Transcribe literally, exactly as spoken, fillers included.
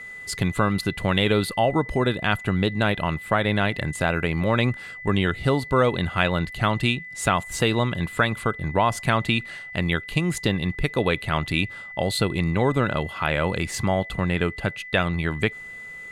This confirms the tornadoes, all reported after midnight on Friday night and Saturday morning, were near Hillsborough in Highland County, South Salem and Frankfort in Ross County, and near Kingston in Pickaway County. Also in northern Ohio, a small tornado touched down near Victor.